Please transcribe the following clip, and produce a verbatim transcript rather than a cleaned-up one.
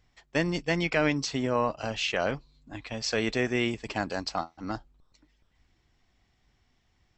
Then then you go into your uh, show. Okay, so you do the the countdown timer.